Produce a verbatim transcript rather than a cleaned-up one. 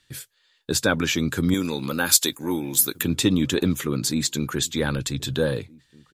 establishing communal monastic rules that continue to influence Eastern Christianity today.